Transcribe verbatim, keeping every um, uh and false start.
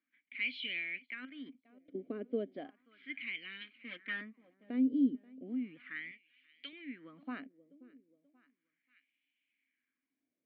凯雪儿、高丽，图画作者斯凯拉、谢根，翻译吴雨涵，东宇文化。